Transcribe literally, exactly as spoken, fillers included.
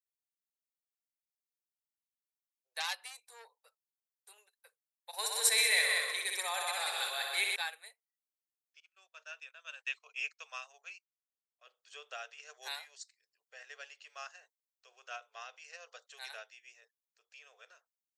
दादी तो तुम पहुंच तो सही रहे हो, ठीक है, थोड़ा और दिमाग लगा एक कार में। तीन लोग बता दिया ना मैंने, देखो एक तो माँ हो गई और जो दादी है वो हाँ? भी उसकी पहले वाली की माँ है, तो वो माँ भी है और बच्चों हाँ? की दादी भी है, तो तीन हो गए ना।